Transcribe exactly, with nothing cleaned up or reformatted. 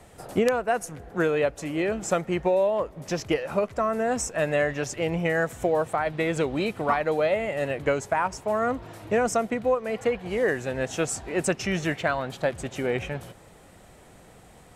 You know, that's really up to you. Some people just get hooked on this and they're just in here four or five days a week right away and it goes fast for them. You know, some people it may take years and it's just, it's a choose your challenge type situation.